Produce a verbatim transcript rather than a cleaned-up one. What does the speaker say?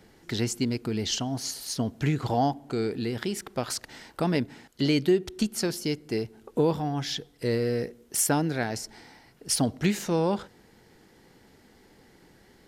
J'estimais que les chances sont plus grandes que les risques parce que quand même, les deux petites sociétés, Orange et Sunrise, sont plus forts.